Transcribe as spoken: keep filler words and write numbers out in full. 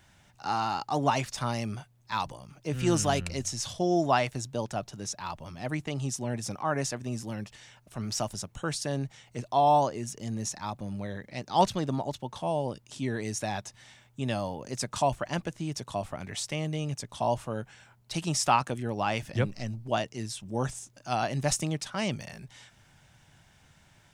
uh, a Lifetime album. It feels mm. like it's his whole life is built up to this album. Everything he's learned as an artist, everything he's learned from himself as a person, it all is in this album. Where, and ultimately the multiple call here is that, you know, it's a call for empathy, it's a call for understanding, it's a call for taking stock of your life and, yep. and what is worth uh, investing your time in.